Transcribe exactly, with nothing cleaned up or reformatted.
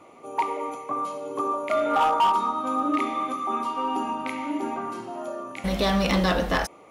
And again, we end up with that